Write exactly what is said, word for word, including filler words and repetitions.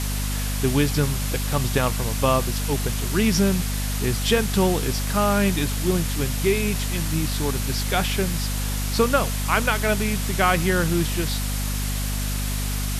The wisdom that comes down from above is open to reason, is gentle, is kind, is willing to engage in these sort of discussions. So no, I'm not going to be the guy here who's just